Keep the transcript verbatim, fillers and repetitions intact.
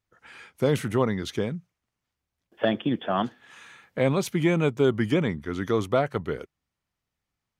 Thanks for joining us, Ken. Thank you, Tom. And let's begin at the beginning because it goes back a bit.